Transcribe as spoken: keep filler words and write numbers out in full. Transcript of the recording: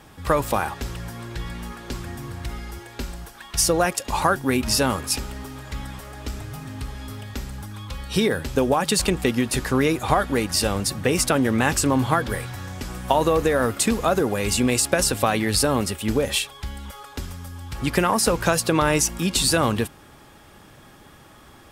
Profile. Select heart rate zones. Here, the watch is configured to create heart rate zones based on your maximum heart rate, although there are two other ways you may specify your zones if you wish. You can also customize each zone to